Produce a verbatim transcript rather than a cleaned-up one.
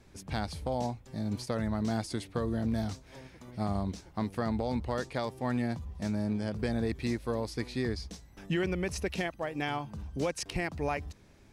This past fall, and I'm starting my master's program now. Um, I'm from Baldwin Park, California, and then have been at A P U for all six years. You're in the midst of camp right now. What's camp like?